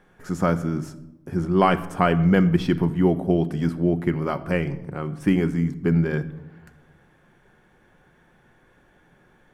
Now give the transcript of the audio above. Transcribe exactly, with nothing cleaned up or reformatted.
exercises his lifetime membership of York Hall to just walk in without paying, um, seeing as he's been there